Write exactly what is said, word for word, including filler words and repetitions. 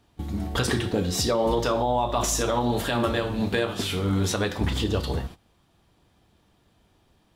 Presque toute ma vie. Si en enterrement, à part si c'est vraiment mon frère, ma mère ou mon père, je, ça va être compliqué d'y retourner.